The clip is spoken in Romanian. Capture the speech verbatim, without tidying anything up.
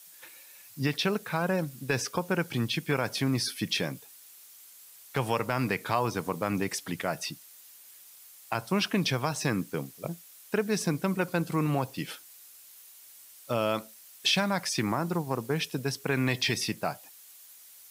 e cel care descoperă principiul rațiunii suficiente. Că vorbeam de cauze, vorbeam de explicații. Atunci când ceva se întâmplă, trebuie să se întâmple pentru un motiv. Uh, și Anaximandru vorbește despre necesitate.